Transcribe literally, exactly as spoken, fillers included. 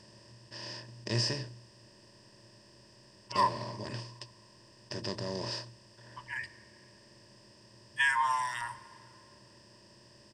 ¿Ese? Oh, bueno. Te toca a vos.